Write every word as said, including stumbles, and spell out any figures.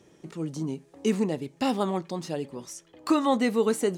pour le dîner. Et vous n'avez pas vraiment le temps de faire les courses. Commandez vos recettes